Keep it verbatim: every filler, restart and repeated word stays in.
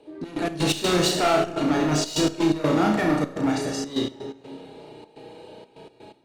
年間実証した時もありますし、集金所を何回も取ってましたし、